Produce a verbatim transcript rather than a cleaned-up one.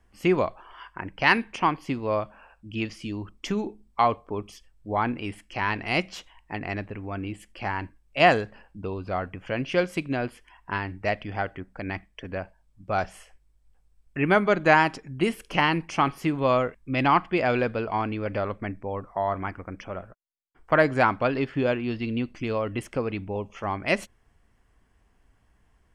receiver, and CAN transceiver gives you two outputs. One is CAN H and another one is CAN L. Those are differential signals, and that you have to connect to the bus. Remember that this CAN transceiver may not be available on your development board or microcontroller. For example, if you are using Nucleo Discovery board from S